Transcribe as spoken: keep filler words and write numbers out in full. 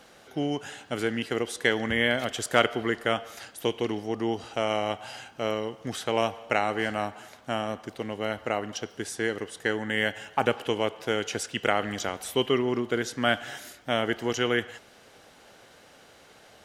v zemích Evropské unie a Česká republika z tohoto důvodu musela právě na tyto nové právní předpisy Evropské unie adaptovat český právní řád. Z tohoto důvodu tedy jsme vytvořili